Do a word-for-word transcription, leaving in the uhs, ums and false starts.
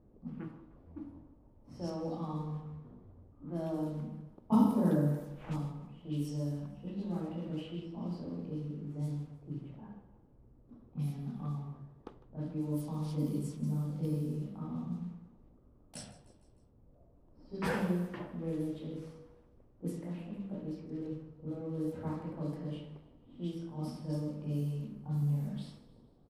So um, the author, um, she's a she's a writer, but she's also a Zen teacher, and um, but you will find that it's not a um, super religious discussion, but it's really really, really practical because she's also a, a nurse.